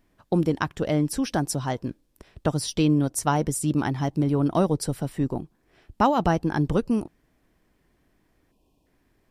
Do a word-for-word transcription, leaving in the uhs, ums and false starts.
um den aktuellen Zustand zu halten. Doch es stehen nur zwei bis siebeneinhalb Millionen Euro zur Verfügung. Bauarbeiten an Brücken